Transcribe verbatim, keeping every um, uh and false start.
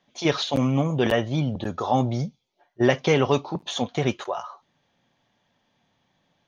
tire son nom de la ville de Granby, laquelle recoupe son territoire.